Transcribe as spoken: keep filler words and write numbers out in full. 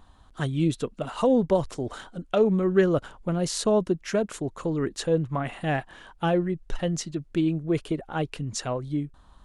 I used up the whole bottle, and oh Marilla, when I saw the dreadful colour it turned my hair, I repented of being wicked, I can tell you.